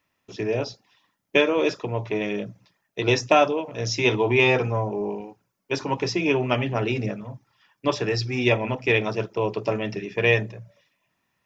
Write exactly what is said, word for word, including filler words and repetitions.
sus ideas, pero es como que el Estado en sí, el gobierno, es como que sigue una misma línea, ¿no? No se desvían o no quieren hacer todo totalmente diferente.